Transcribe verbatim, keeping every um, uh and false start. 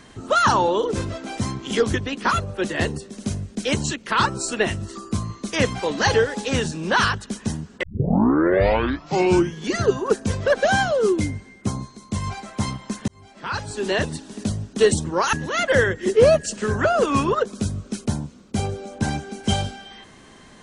Vowels? You can be confident. It's a consonant. If the letter is not O U, consonant, describe letter. It's true.